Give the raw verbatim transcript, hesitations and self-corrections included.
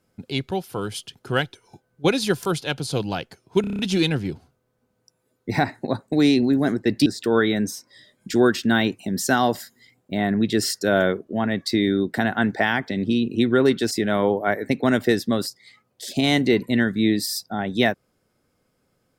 April first, correct? What is your first episode like? Who did you interview? Yeah, well, we, we went with the historians, George Knight himself, and we just uh, wanted to kind of unpack. And he he really just, you know, I think one of his most candid interviews uh, yet.